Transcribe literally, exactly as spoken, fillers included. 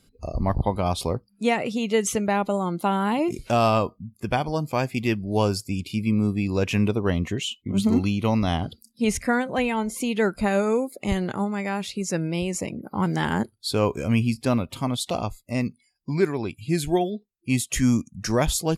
uh, Mark Paul Gosselaar. Yeah, he did some Babylon five. Uh, the Babylon five he did was the T V movie Legend of the Rangers. He was mm-hmm. the lead on that. He's currently on Cedar Cove, and oh my gosh, he's amazing on that. So, I mean, he's done a ton of stuff, and literally, his role is to dress like